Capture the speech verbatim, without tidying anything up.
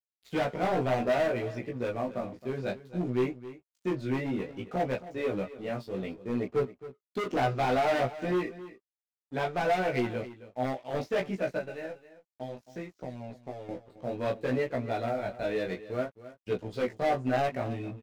Tu apprends aux vendeurs et aux équipes de vente ambitieuses à trouver, séduire et convertir leurs clients sur LinkedIn. Écoute, toute la valeur, tu sais, la valeur est là. On, on sait à qui ça s'adresse, on sait ce qu'on, qu'on, qu'on va obtenir comme valeur à travailler avec toi. Je trouve ça extraordinaire qu'en une